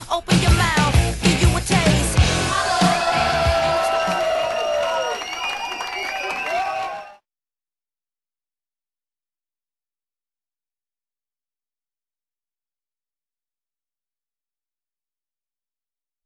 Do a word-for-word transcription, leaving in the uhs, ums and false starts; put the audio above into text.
Open your mouth, give you a taste.